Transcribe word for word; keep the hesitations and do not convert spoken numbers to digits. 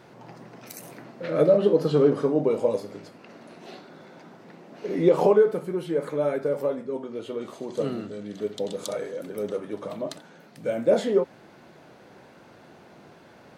האדם שרוצה שלא יבחרו בו יכול לעשות את זה. יכול להיות אפילו שהיא יכלה, הייתה יכולה לדאוג לזה שלא ייקחו אותה מבית מרדכי, אני לא יודע בדיוק כמה. והעמדה שהיא